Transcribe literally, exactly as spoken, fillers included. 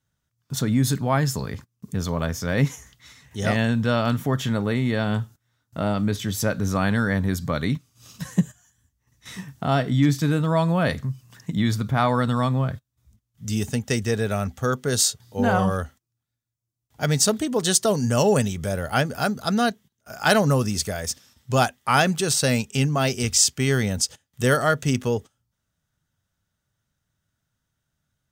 So use it wisely, is what I say. Yeah. And uh, unfortunately, uh, uh, Mister Set Designer and his buddy uh, used it in the wrong way. Used the power in the wrong way. Do you think they did it on purpose, or? No. I mean, some people just don't know any better. I'm, I'm, I'm not. I don't know these guys, but I'm just saying, in my experience, there are people